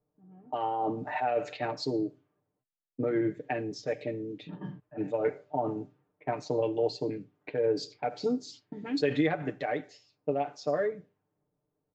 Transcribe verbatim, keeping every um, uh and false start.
mm-hmm. um, have council move and second and vote on Councillor Lawson Kerr's absence. Mm-hmm. So do you have the dates for that? Sorry.